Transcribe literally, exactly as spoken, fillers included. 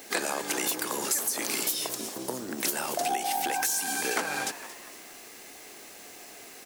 Unglaublich großzügig, unglaublich flexibel.